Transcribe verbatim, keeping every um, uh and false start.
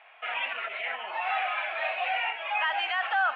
Candidato.